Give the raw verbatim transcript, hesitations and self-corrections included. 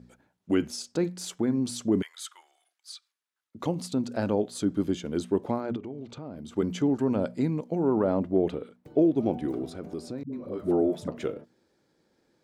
With State Swim swimming schools, constant adult supervision is required at all times when children are in or around water. All the modules have the same overall structure.